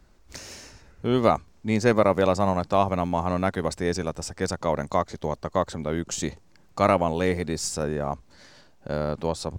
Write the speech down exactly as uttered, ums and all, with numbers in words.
Hyvä. Niin sen verran vielä sanon, että Ahvenanmaahan on näkyvästi esillä tässä kesäkauden kaksituhattakaksikymmentäyksi Karavan lehdissä ja ö, tuossa